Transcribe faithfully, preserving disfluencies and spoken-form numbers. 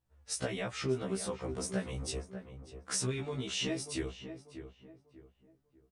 стоявшую на высоком постаменте. К своему несчастью,